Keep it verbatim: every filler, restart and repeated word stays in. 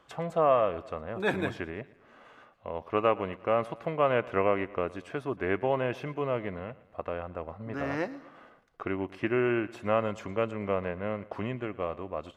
청사였잖아요. 집무실이. 어, 그러다 보니까 소통관에 들어가기까지 최소 네 번의 신분 확인을 받아야 한다고 합니다. 네. 그리고 길을 지나는 중간중간에는 군인들과도 마주